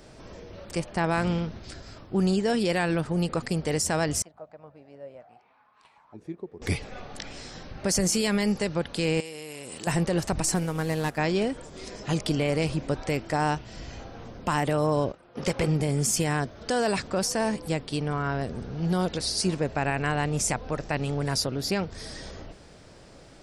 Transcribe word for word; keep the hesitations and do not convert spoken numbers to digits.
que estaban unidos y eran los únicos que interesaba el circo que hemos vivido hoy aquí. ¿Al circo por qué? Pues sencillamente porque la gente lo está pasando mal en la calle, alquileres, hipotecas, paro, dependencia, todas las cosas, y aquí no, ha, no sirve para nada ni se aporta ninguna solución.